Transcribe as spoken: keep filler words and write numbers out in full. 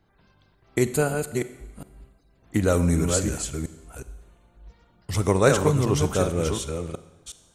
ETA y la universidad. ¿Os acordáis cuando los etarras